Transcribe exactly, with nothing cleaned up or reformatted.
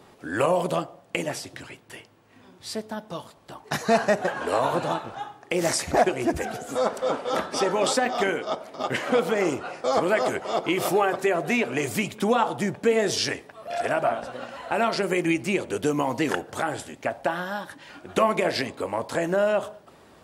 L'ordre et la sécurité. C'est important. L'ordre et la sécurité. C'est pour ça que je vais... C'est pour ça qu'il faut interdire les victoires du P S G. C'est la base. Alors je vais lui dire de demander au prince du Qatar d'engager comme entraîneur